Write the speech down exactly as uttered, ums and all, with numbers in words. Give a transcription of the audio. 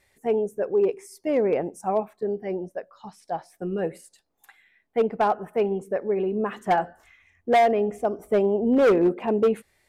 Things that we experience are often things that cost us the most. Think about the things that really matter. Learning something new can be